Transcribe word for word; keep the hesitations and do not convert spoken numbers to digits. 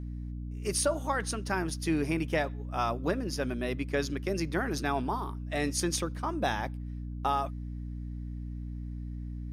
it's so hard sometimes to handicap uh, women's M M A because Mackenzie Dern is now a mom. And since her comeback, uh,